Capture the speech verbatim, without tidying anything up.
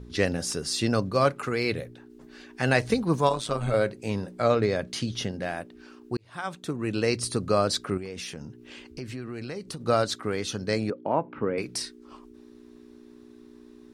Genesis. You know, God created. And I think we've also heard in earlier teaching that we have to relate to God's creation. If you relate to God's creation, then you operate